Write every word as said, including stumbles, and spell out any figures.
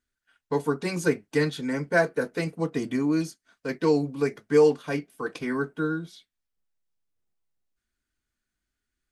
But for things like Genshin Impact, I think what they do is like they'll like build hype for characters.